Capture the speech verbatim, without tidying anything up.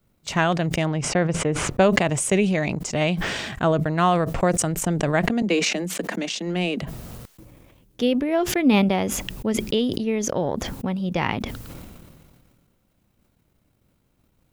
Child and Family Services spoke at a city hearing today. Ella Bernal reports on some of the recommendations the commission made. Gabriel Fernandez was eight years old when he died.